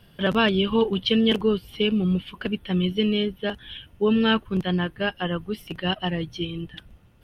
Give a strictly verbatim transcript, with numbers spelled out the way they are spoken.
Warabayeho ukennye rwose mu mufuka bitameze neza, uwo mwakundanaga aragusiga aragenda.